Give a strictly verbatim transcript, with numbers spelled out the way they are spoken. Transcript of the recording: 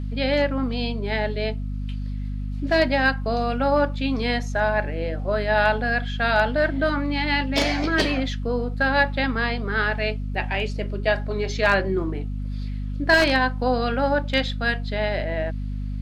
de ruminele, da de acolo cine sare, hoia lăr șalăr, domnele, mărișcuța ce mai mare. Da, aici se putea spune și alt nume. Da de acolo ce-și face,